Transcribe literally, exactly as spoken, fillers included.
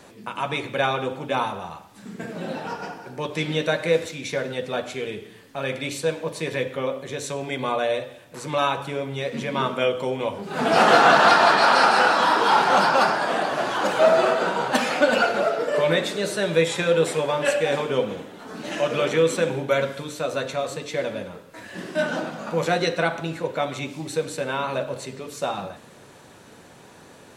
a abych bral, dokud dává. Boty mě také příšerně tlačily, ale když jsem oci řekl, že jsou mi malé, zmlátil mě, že mám velkou nohu. Konečně jsem vešel do slovanského domu. Odložil jsem Hubertus a začal se červenat. Po řadě trapných okamžiků jsem se náhle ocitl v sále.